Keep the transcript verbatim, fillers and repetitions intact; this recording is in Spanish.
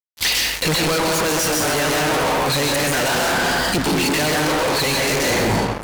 El juego fue desarrollado por Hey Canada y publicado por Hey Tecmo.